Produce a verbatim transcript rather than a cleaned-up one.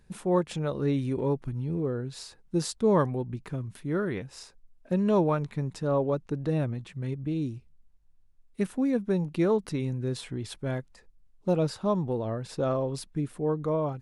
Fortunately, you open yours, the storm will become furious, and no one can tell what the damage may be. If we have been guilty in this respect, let us humble ourselves before God.